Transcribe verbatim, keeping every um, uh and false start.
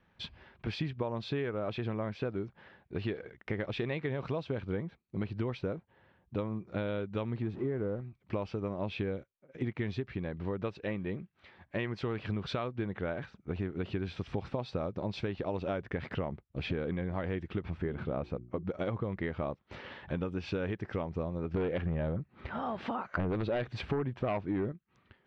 precies balanceren als je zo'n lange set doet. Dat je, kijk, als je in één keer een heel glas wegdrinkt, omdat je dorst hebt, dan, uh, dan moet je dus eerder plassen dan als je iedere keer een zipje neemt. Bijvoorbeeld, dat is één ding. En je moet zorgen dat je genoeg zout binnenkrijgt. Dat je, dat je dus dat vocht vasthoudt. Anders zweet je alles uit en krijg je kramp. Als je in een hete club van veertig graden staat. Ook al een keer gehad. En dat is uh, hittekramp dan. En dat wil je echt niet hebben. Oh, fuck. En dat was eigenlijk dus voor die twaalf uur.